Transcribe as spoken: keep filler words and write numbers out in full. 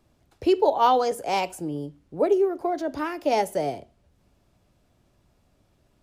People always ask me, where do you record your podcast at?